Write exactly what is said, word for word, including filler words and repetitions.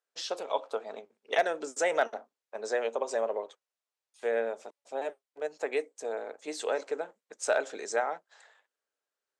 شاطر اكتر يعني يعني زي ما انا انا زي ما يعتبر زي ما انا برضه ف- ف- فاهم انت جيت آه، في سؤال كده اتسأل في الاذاعه